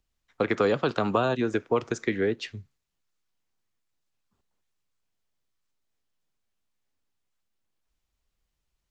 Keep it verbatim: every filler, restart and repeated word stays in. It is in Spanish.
Porque todavía faltan varios deportes que yo he hecho.